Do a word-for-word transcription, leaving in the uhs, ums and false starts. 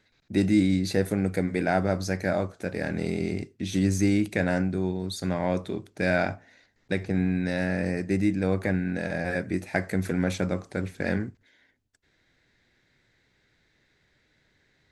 ديدي شايف انه كان بيلعبها بذكاء اكتر، يعني جيزي كان عنده صناعات وبتاع، لكن آه، ديدي اللي هو كان آه، بيتحكم في المشهد اكتر، فاهم؟